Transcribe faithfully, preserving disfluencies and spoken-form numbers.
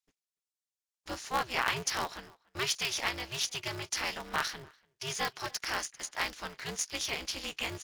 Bevor wir eintauchen, möchte ich eine wichtige Mitteilung machen. Dieser Podcast ist ein von künstlicher Intelligenz